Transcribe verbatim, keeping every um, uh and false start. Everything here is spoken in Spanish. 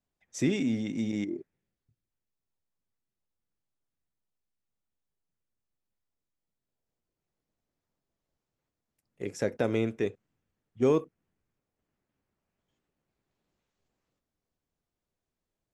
Sí, y, y exactamente. Yo